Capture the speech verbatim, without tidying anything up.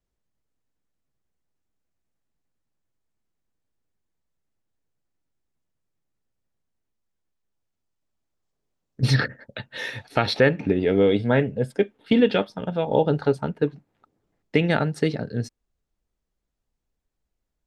Verständlich. Also ich meine, es gibt viele Jobs, haben einfach auch interessante Dinge an sich.